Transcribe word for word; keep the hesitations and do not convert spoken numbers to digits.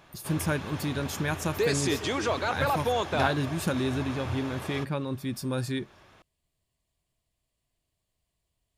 ich finde es halt irgendwie dann schmerzhaft, wenn ich einfach geile Bücher lese, die ich auch jedem empfehlen kann und wie zum Beispiel